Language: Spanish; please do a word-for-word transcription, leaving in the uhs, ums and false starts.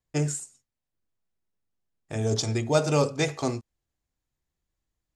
Es en el ochenta y cuatro descontó